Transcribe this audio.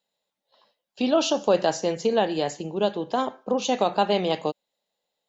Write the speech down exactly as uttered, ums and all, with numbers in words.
Filosofo eta zientzialariaz inguratuta, Prusiako Akademiako